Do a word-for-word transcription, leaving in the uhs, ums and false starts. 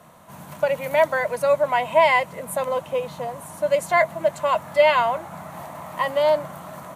But if you remember, it was over my head in some locations. So they start from the top down, and then